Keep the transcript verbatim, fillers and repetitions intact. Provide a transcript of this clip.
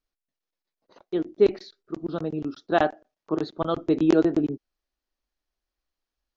El text, profusament il·lustrat, correspon al període de l'Impost.